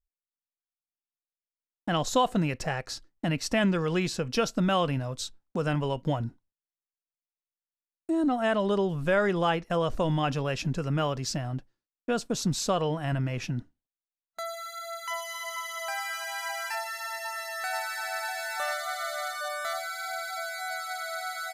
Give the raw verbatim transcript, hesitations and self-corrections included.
And I'll soften the attacks and extend the release of just the melody notes with envelope one. And I'll add a little very light L F O modulation to the melody sound, just for some subtle animation.